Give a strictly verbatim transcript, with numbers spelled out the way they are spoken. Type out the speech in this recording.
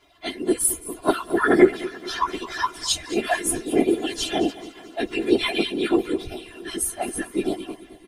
And this uh, we're going to show you how to show you guys pretty much at the beginning. You will review this at the beginning.